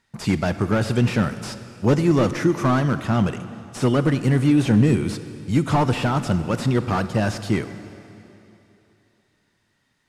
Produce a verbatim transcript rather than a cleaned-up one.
To you by Progressive Insurance. Whether you love true crime or comedy, celebrity interviews or news, you call the shots on what's in your podcast queue.